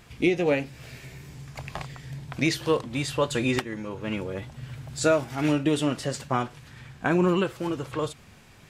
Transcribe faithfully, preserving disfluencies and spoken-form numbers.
Either way, these these floats are easy to remove anyway. So I'm gonna do is I'm gonna test the pump. I'm gonna lift one of the floats.